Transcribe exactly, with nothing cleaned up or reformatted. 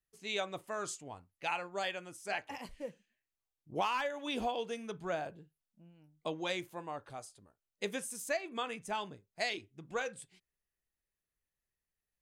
on the first one. Got it right on the second. Why are we holding the bread mm. away from our customer? If it's to save money, tell me. Hey, the bread's...